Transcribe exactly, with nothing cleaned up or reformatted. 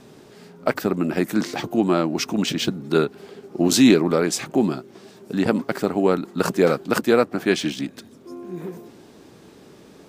اكثر من هيكله الحكومه وشكون مش يشد وزير ولا رئيس حكومه، اللي هم اكثر هو الاختيارات، الاختيارات ما فيهاش جديد.